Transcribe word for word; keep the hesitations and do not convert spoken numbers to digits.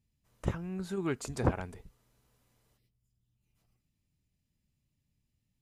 탕수육을 진짜 잘한대.